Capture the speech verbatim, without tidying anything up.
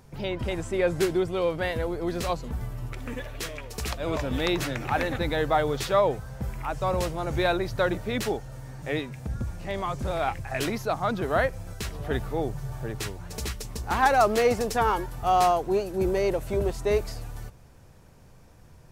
Came, came to see us do, do this little event, and it was just awesome. It was amazing. I didn't think everybody would show. I thought it was going to be at least thirty people. And it came out to at least one hundred, right? It's pretty cool, pretty cool. I had an amazing time. Uh, we, we made a few mistakes.